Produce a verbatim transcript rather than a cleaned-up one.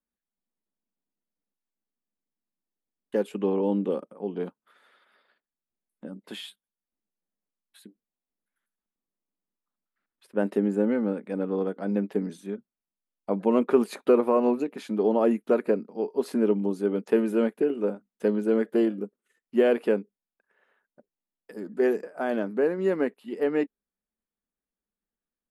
Gerçi doğru, onun da oluyor. Yani dış işte işte ben temizlemiyorum ya genel olarak, annem temizliyor. Abi bunun kılçıkları falan olacak ya, şimdi onu ayıklarken o, o sinirim bozuyor benim. Temizlemek değil de. Temizlemek değildi. Yerken. E, be- aynen. Benim yemek, emek